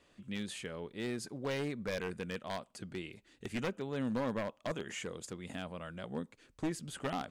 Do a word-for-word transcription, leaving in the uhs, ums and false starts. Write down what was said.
news show is way better than it ought to be. If you'd like to learn more about other shows that we have on our network, please subscribe.